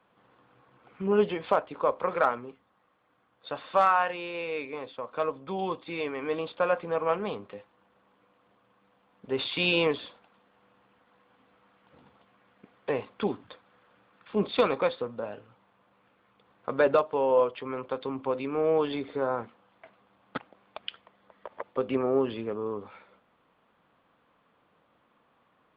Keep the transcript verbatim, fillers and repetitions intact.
Noleggio infatti qua programmi, Safari, che ne so, Call of Duty, me, me li installati normalmente. The Sims, eh, tutto. Funziona, questo è bello. Vabbè, dopo ci ho montato un po' di musica, un po' di musica, boh.